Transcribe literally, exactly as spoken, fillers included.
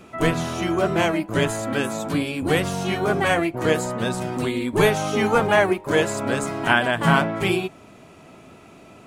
Wish you a Merry Christmas, we wish you a Merry Christmas, we wish you a Merry Christmas and a Happy